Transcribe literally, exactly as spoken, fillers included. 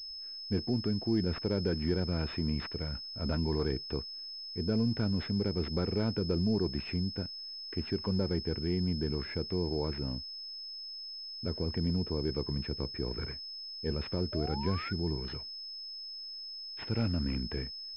nel punto in cui la strada girava a sinistra, ad angolo retto, e da lontano sembrava sbarrata dal muro di cinta che circondava i terreni dello Château Roazhon. Da qualche minuto aveva cominciato a piovere e l'asfalto era già scivoloso. Stranamente,